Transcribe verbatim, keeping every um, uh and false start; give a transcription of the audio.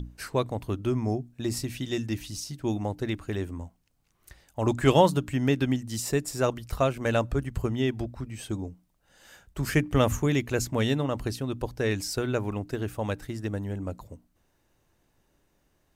Choix qu'entre deux mots, laisser filer le déficit ou augmenter les prélèvements. En l'occurrence, depuis mai deux mille dix-sept, ces arbitrages mêlent un peu du premier et beaucoup du second. Touchées de plein fouet, les classes moyennes ont l'impression de porter à elles seules la volonté réformatrice d'Emmanuel Macron.